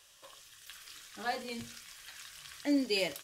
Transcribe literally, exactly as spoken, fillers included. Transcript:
غادي ندير